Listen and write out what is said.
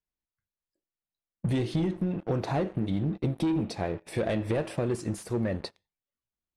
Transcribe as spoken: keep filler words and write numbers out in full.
Wir hielten und halten ihn im Gegenteil für ein wertvolles Instrument.